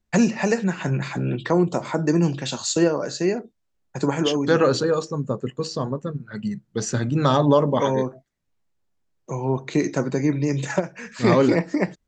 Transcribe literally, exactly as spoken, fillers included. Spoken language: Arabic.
هل هل احنا هن- هنكونت حد منهم كشخصيه رئيسيه؟ هتبقى حلوه قوي الشخصية دي. الرئيسية أصلا بتاعت القصة عامة هجين، بس هجين معاه الأربع حاجات. اه. اوكي، طب ده جه منين ده؟ هقول لك.